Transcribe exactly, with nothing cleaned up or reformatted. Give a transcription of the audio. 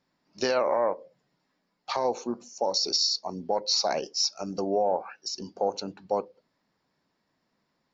There are powerful forces on both sides and the war is important to both.